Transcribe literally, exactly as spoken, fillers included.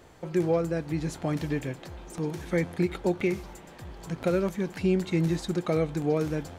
of the wall that we just pointed it at. So if I click OK, the color of your theme changes to the color of the wall that